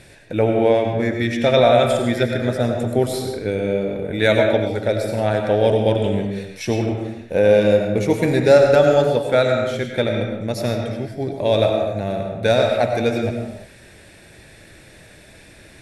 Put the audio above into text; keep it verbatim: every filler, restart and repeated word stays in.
لو بي- بيشتغل على نفسه، بيذاكر مثلا في كورس آه، ليه علاقة بالذكاء الاصطناعي، هيطوره برضه من- في شغله. آه، بشوف ان ده ده موظف فعلا الشركة لما مثلا تشوفه، اه لا احنا ده حد لازم